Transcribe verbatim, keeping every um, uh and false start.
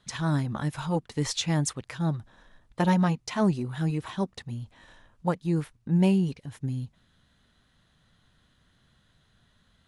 time I've hoped this chance would come, that I might tell you how you've helped me, what you've made of me.